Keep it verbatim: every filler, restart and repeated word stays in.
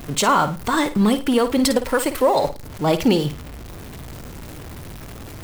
job, but might be open to the perfect role, like me.